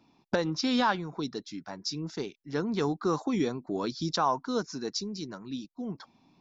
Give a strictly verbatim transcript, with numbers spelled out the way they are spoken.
本届亚运会的举办经费仍由各会员国依照各自的经济能力共同